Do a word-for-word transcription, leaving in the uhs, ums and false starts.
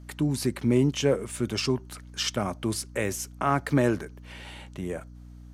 tausend Menschen für den Schutzstatus S angemeldet. Die